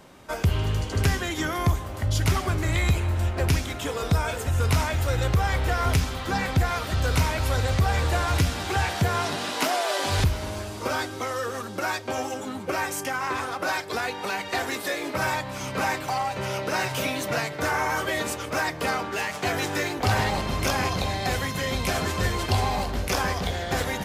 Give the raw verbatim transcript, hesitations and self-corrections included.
Baby, you should come with me, and we can kill the lights, hit the lights, let it black out, black out, hit the lights, let it black out, black out. Oh. Blackbird, black moon, black sky, black light, black everything black, black heart, black keys, black diamonds, black out, black everything black, black everything, everything all black, everything.